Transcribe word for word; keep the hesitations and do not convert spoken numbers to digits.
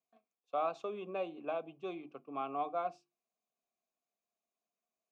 so a sowi nayi laabi joyi to tuma nogas